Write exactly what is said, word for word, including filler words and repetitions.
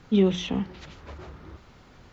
юша